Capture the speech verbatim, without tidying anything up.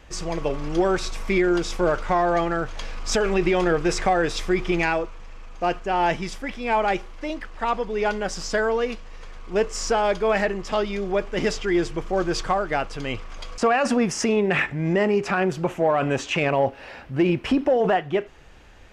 This is one of the worst fears for a car owner. Certainly the owner of this car is freaking out, but uh, he's freaking out, I think, probably unnecessarily. Let's uh, go ahead and tell you what the history is before this car got to me. So as we've seen many times before on this channel, the people that get